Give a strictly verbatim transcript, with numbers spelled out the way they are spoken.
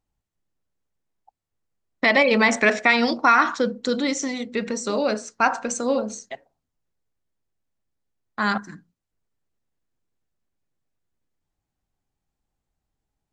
Peraí, mas pra ficar em um quarto, tudo isso de de pessoas? Quatro pessoas? Ah, tá.